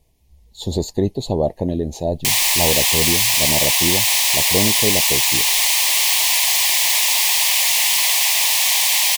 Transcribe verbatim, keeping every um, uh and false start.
Sus escritos abarcan el ensayo, la oratoria, la narrativa, la crónica y la poesía.